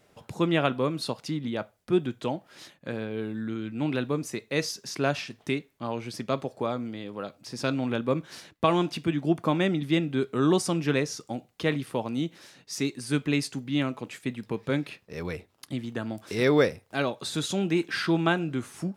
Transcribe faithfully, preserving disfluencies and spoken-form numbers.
Premier album sorti il y a peu de temps. Euh, le nom de l'album c'est S slash T. Alors je sais pas pourquoi, mais voilà, c'est ça le nom de l'album. Parlons un petit peu du groupe quand même. Ils viennent de Los Angeles en Californie. C'est the place to be hein, quand tu fais du pop punk. Et ouais. Évidemment. Et ouais. Alors, ce sont des showman de fou.